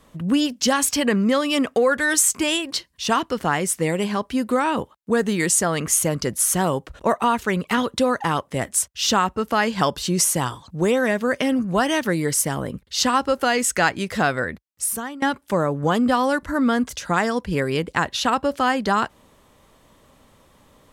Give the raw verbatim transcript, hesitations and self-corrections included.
We just hit a million orders stage. Shopify's there to help you grow. Whether you're selling scented soap or offering outdoor outfits, Shopify helps you sell. Wherever and whatever you're selling, Shopify's got you covered. Sign up for a one dollar per month trial period at shopify dot com.